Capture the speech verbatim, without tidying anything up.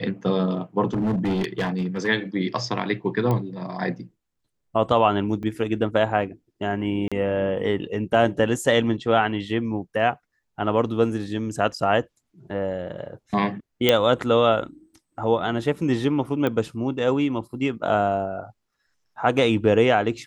أنت برضه المود بي يعني مزاجك بيأثر عليك وكده ولا عادي؟ اه طبعا المود بيفرق جدا في اي حاجه يعني. آه، ال- انت انت لسه قايل من شويه عن الجيم وبتاع. انا برضو بنزل الجيم ساعات وساعات. آه، اه. في اوقات اللي هو هو انا شايف ان الجيم المفروض ما يبقاش مود قوي، المفروض يبقى حاجه اجباريه عليك